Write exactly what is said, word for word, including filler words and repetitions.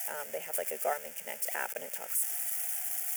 Um, they have like a Garmin Connect app, and it talks